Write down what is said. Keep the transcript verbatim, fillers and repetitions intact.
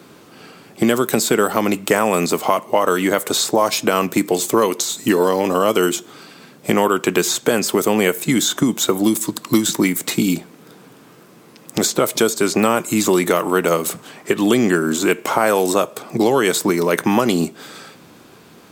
You never consider how many gallons of hot water you have to slosh down people's throats, your own or others, in order to dispense with only a few scoops of loose-leaf tea. The stuff just is not easily got rid of. It lingers, it piles up, gloriously like money.